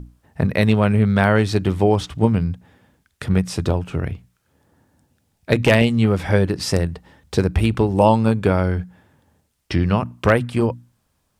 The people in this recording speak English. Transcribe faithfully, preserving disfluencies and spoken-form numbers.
and anyone who marries a divorced woman commits adultery. Again you have heard it said to the people long ago, 'Do not break your